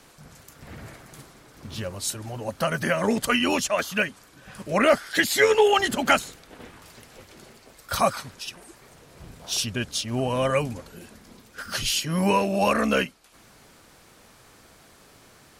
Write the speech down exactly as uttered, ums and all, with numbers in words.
邪魔する者は誰であろうと容赦はしない。俺は復讐の鬼と化す。覚悟しろ。血で血を洗うまで復讐は終わらない。